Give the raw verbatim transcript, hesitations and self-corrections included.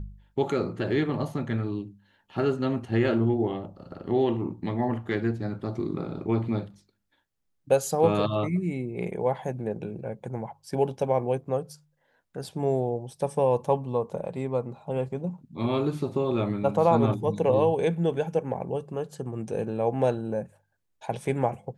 هو كان تقريبا اصلا كان الحدث ده متهيأ له هو هو المجموعه من القيادات يعني بتاعت الوايت نايت. بس ف هو كان في واحد من ال... كانوا محبوسين برضه تبع الوايت نايتس، اسمه مصطفى طبلة تقريبا، حاجة كده. اه لسه طالع ده من طالع سنه من ولا فترة اه، سنتين. وابنه بيحضر مع الوايت نايتس المند... اللي هم الحالفين مع الحكم.